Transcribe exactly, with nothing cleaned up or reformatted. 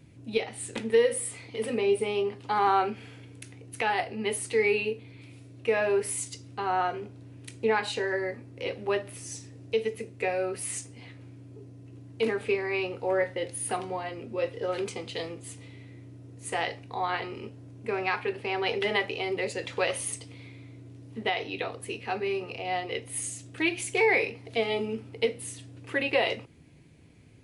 Yes, this is amazing. Um, it's got mystery, ghost, um, you're not sure it, what's, if it's a ghost interfering or if it's someone with ill intentions set on going after the family. And then at the end there's a twist that you don't see coming, and it's pretty scary and it's pretty good.